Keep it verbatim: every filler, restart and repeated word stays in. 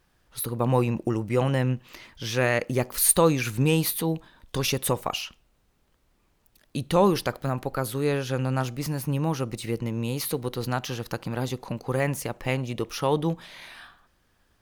po prostu chyba moim ulubionym, że jak stoisz w miejscu, to się cofasz. I to już tak nam pokazuje, że no nasz biznes nie może być w jednym miejscu, bo to znaczy, że w takim razie konkurencja pędzi do przodu,